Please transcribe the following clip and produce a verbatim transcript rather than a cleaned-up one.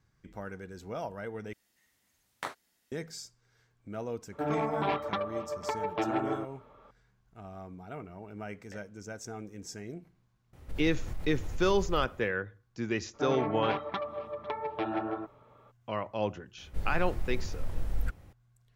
part of it as well, right? Where they Knicks, Melo to Cleveland, Kyrie to San Antonio. Um, I don't know. Am I? Is that does that sound insane? If if Phil's not there, do they still want Aldridge? I don't think so.